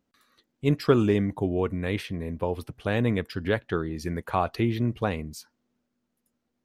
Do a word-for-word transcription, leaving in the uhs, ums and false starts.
Intra-limb coordination involves the planning of trajectories in the Cartesian planes.